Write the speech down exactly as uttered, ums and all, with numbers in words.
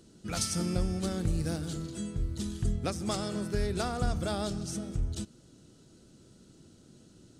Aplazan la humanidad, las manos de la labranza